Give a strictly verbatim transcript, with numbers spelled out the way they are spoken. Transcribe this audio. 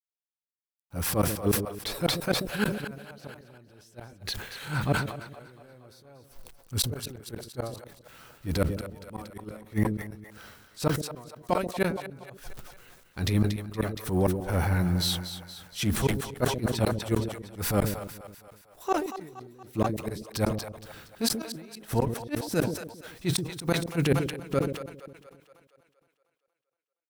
I thought, I understand. Especially if it's dark. You don't, you don't mind looking. Sometimes bite you. And he grabbed for one of her hands. She pulled back and turned George the fur. Why do you live like this, Dad? There's no need for it, is there? You, you went for it, but...